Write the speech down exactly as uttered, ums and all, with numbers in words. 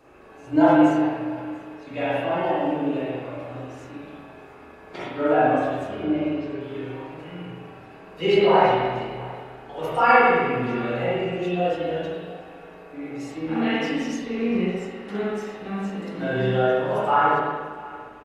Nothing's happening. So you gotta find out and you gotta go on the sea. Girl, that must have been amazing for you. Visualize it. What fire people do, anything visualize it. You see, I just experience it. Not, not, no, visualize what fire.